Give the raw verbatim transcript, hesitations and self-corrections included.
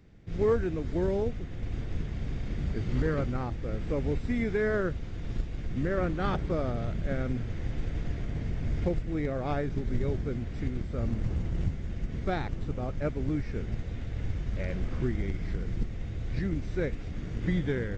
word in the world is Maranatha. So we'll see you there, Maranatha, and hopefully our eyes will be open to some facts about evolution and creation. June sixth, be there.